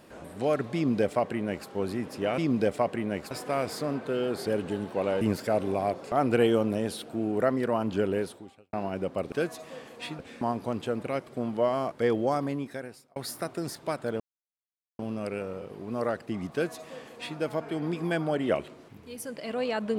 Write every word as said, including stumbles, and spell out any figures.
Vorbim de fapt prin expoziția, vorbim de fapt prin expoziția. Asta sunt Sergiu Nicolae din Scarlat, Andrei Ionescu, Ramiro Angelescu și așa mai departe. Și m-am concentrat cumva pe oamenii care au stat în spatele unor, unor activități și de fapt e un mic memorial. Ei sunt eroi adânci.